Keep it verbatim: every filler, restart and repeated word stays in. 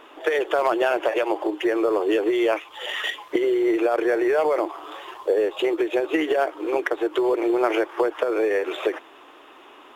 Esta mañana estaríamos cumpliendo los diez días y la realidad, bueno, eh, simple y sencilla, nunca se tuvo ninguna respuesta del sector.